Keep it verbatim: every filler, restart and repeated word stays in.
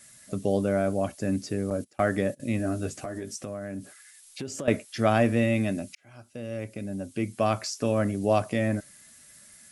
the Boulder, I walked into a Target, you know, this Target store, and just like driving and the traffic and then the big box store, and you walk in,